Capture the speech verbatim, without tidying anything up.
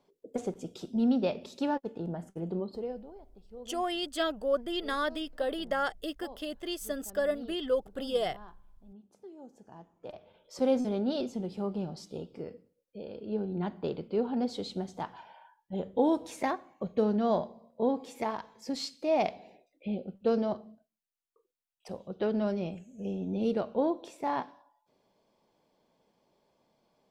私たち耳で聞き分けていますけれども、それをどうやって表現 ਝੋਈ ਜਾਂ ਗੋਦੀ ਨਾਂ ਦੀ ਕੜੀ ਦਾ ਇੱਕ ਖੇਤਰੀ ਸੰਸਕਰਣ ਵੀ ਲੋਕਪ੍ਰਿय ਹੈ।みっつの要素があって、それぞれにその表現をしていくようになっているという話をしました。大きさ、音の大きさ、そして音のそう音のね音色、大きさ、